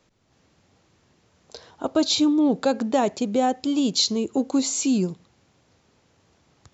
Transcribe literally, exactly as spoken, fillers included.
а почему когда тебя отличный укусил